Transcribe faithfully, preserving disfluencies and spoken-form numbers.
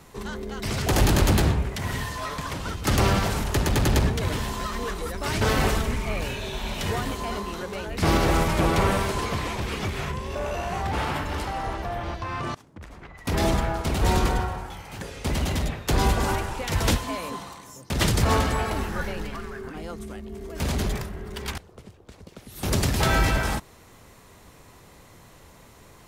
One enemy remaining. Spike down A. One enemy remaining. My ult's ready.